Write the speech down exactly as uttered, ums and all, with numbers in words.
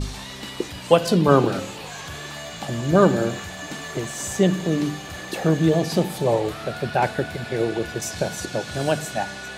What's a murmur? A murmur is simply turbulence of flow that the doctor can hear with his stethoscope. Now what's that?